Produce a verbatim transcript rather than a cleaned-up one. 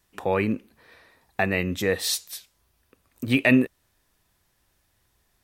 point, and then just you and